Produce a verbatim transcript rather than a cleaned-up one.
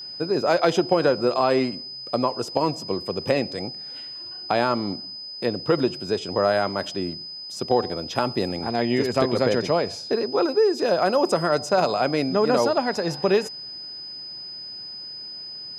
It is. I, I should point out that I am not responsible for the painting. I am in a privileged position where I am actually supporting it and championing. And are you, is that, was that painting. Your choice? It, well, it is, yeah. I know it's a hard sell. I mean, no, you no, know, it's not a hard sell, but it's